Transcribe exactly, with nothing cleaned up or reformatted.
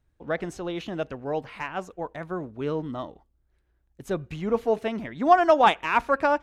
reconciliation that the world has or ever will know. It's a beautiful thing here. You want to know why Africa